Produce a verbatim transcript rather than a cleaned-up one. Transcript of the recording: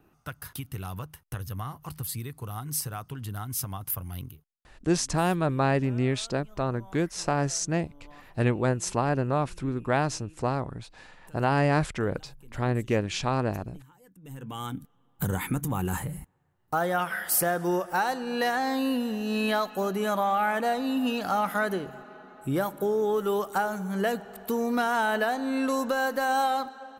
तक की तिलावत, तर्जमा और तफसीर कुरान सिरातुल जिनान समात फरमाएंगे। This time a mighty near stepped on a good-sized snake, and it went sliding off through the grass and flowers, and I after it, trying to get a shot at it. मेहरबान रहमत वाला है। अयहसबु Allen यक़दिर अलैहि अहद यक़ूलु अहलक्तु मालन लुबदा